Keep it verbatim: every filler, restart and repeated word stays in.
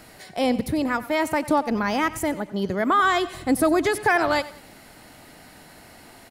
And between how fast I talk and my accent, like neither am I. And so we're just kind of like,